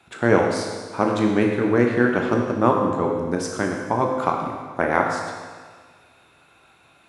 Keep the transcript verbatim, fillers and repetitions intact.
Trails, how did you make your way here to hunt the mountain goat when this kind of fog caught you? I asked.